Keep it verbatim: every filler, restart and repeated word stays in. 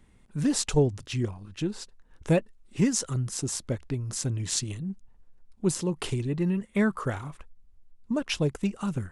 This told the geologist that his unsuspecting Sanusian was located in an aircraft much like the other.